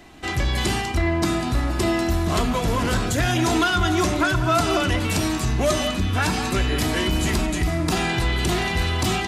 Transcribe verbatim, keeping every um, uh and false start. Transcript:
I'm gonna tell your mama and your papa, honey, what Papa ain't you do.